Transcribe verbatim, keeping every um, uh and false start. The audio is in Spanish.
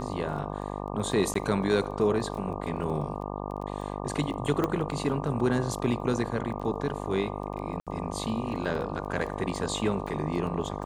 ya, no sé, este cambio de actores como que no... Es que yo, yo creo que lo que hicieron tan buenas esas películas de Harry Potter fue en, en sí la, la caracterización que le dieron los actores.